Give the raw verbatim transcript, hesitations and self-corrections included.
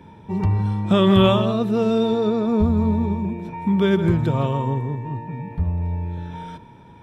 another baby doll.